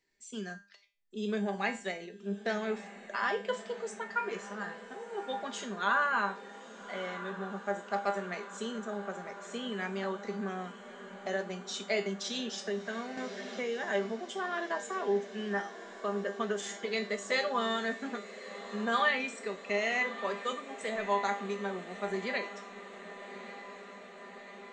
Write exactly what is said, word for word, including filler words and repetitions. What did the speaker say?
Piscina. E meu irmão mais velho. Então eu f aí que eu fiquei com isso na cabeça, né, então eu vou continuar, eh, meu irmão vai fazer tá fazendo medicina, então eu vou fazer medicina, a minha outra irmã era denti é dentista, então eu fiquei: "Ah, eu vou continuar na área da saúde". Não, quando quando eu cheguei no terceiro ano, eu "Não é isso que eu quero, pode todo mundo se revoltar comigo, mas eu vou fazer direito".